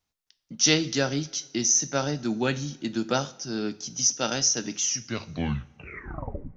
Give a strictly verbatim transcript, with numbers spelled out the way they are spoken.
Jay Garrick est séparé de Wally et de Bart euh, qui disparaissent avec Superboy.